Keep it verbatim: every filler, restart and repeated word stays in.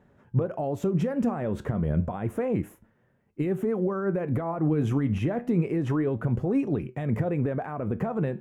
but also Gentiles come in by faith. If it were that God was rejecting Israel completely and cutting them out of the covenant,